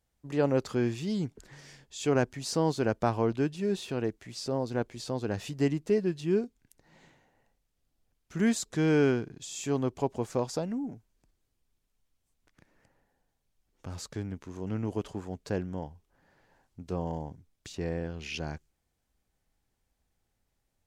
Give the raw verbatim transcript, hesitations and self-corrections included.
établir notre vie sur la puissance de la parole de Dieu, sur les puissances, la puissance de la fidélité de Dieu, plus que sur nos propres forces à nous. Parce que nous pouvons, nous nous retrouvons tellement dans Pierre, Jacques,